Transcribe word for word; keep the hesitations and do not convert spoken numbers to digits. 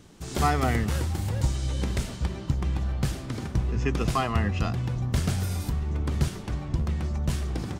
Five iron. Let's hit the five iron shot.